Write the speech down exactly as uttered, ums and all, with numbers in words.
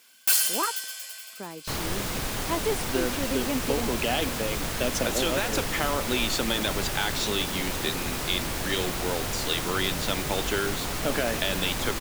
What? cried she. Has this the, the vocal gag thing. That's a so that's other. apparently something that was actually used in, in real world slavery in some cultures. Okay. And they took